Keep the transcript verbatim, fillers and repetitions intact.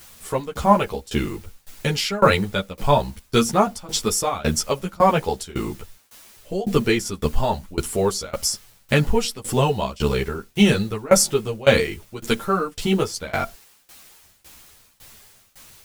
from the conical tube, ensuring that the pump does not touch the sides of the conical tube. Hold the base of the pump with forceps and push the flow modulator in the rest of the way with the curved hemostat.